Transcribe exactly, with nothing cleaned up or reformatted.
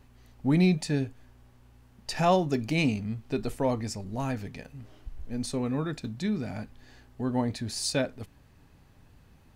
We need to tell the game that the frog is alive again. And so in order to do that, we're going to set the